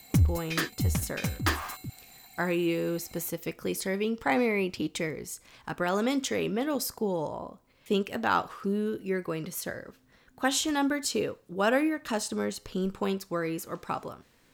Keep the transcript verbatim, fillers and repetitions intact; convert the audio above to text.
going to serve? Are you specifically serving primary teachers, upper elementary, middle school? Think about who you're going to serve. Question number two, what are your customers' pain points, worries, or problems?